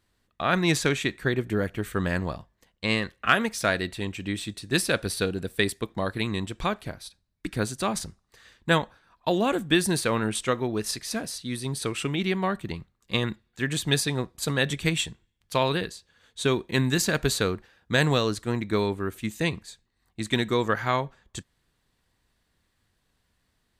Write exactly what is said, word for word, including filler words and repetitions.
I'm the Associate Creative Director for Manuel, and I'm excited to introduce you to this episode of the Facebook Marketing Ninja podcast because it's awesome. Now, a lot of business owners struggle with success using social media marketing, and they're just missing some education. That's all it is. So in this episode, Manuel is going to go over a few things. He's going to go over how to